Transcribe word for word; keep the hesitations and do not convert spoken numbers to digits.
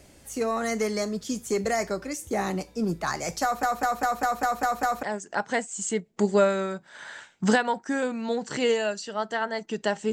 delle amicizie ebraico-cristiane in Italia. Ciao, ciao, ciao, ciao, ciao, ciao, ciao, ciao. Après, si c'est pour euh, vraiment que montrer euh, sur Internet que tu as fait